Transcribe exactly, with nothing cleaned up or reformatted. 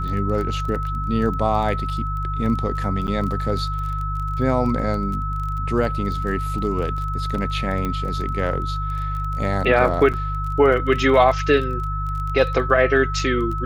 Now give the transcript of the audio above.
who wrote a script nearby to keep input coming in, because film and directing is very fluid. It's going to change as it goes. And yeah, uh, would would you often get the writer to